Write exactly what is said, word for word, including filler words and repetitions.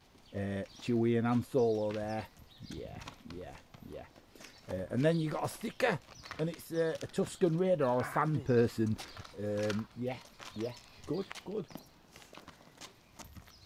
Uh, Chewie and Han Solo there. Yeah, yeah, yeah. Uh, and then you got a sticker, and it's uh, a Tusken Raider or a fan person. Um, yeah, yeah. Good, good.